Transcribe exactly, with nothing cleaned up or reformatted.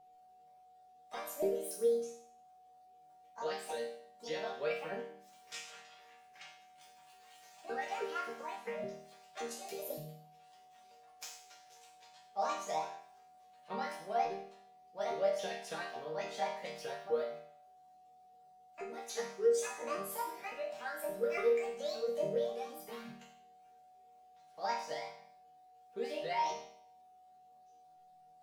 That's really sweet. Alexis, do you have a boyfriend? No, I don't have a boyfriend. I'm too busy. Alexa, how much wood? Wood, wood, chuck, chuck, and a wood chuck could chuck wood. A woodchuck would chuck about seven hundred pounds of wood on a good day with the wind at his back. Alexa, who's Greg?